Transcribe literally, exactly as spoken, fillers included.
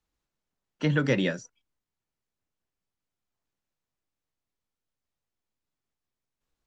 ¿Qué es lo que harías?